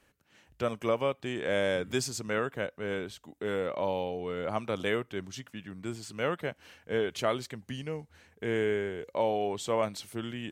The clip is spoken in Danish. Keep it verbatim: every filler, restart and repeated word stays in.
Donald Glover, det er This Is America, øh, sku, øh, og øh, ham, der lavede øh, musikvideoen This Is America, øh, Childish Gambino, øh, og så var han selvfølgelig